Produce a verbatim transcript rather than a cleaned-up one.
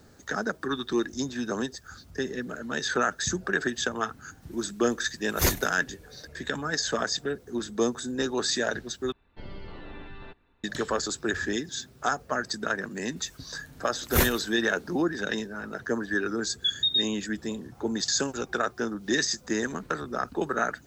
Cada produtor individualmente tem, é mais fraco. Se o prefeito chamar os bancos que tem na cidade, fica mais fácil para os bancos negociarem com os produtores. Que eu faço aos prefeitos, apartidariamente, faço também aos vereadores, aí na, na Câmara de Vereadores em Juí tem comissão já tratando desse tema para ajudar a cobrar